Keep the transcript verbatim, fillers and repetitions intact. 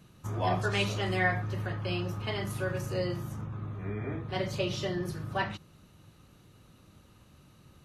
Lots information in there of different things, penance services, mm-hmm. meditations, reflections.